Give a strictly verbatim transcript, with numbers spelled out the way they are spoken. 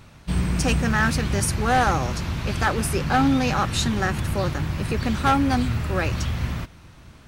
take them out of this world, if that was the only option left for them. If you can home them, great.